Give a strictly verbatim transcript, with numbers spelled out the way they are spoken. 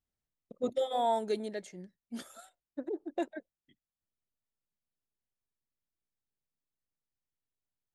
Autant gagner de la thune.